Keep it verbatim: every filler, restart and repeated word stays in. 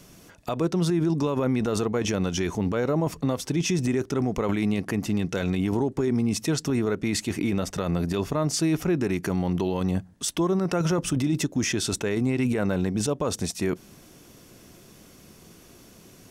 Об этом заявил глава МИД Азербайджана Джейхун Байрамов на встрече с директором управления континентальной Европы Министерства европейских и иностранных дел Франции Фредериком Мондолоне. Стороны также обсудили текущее состояние региональной безопасности.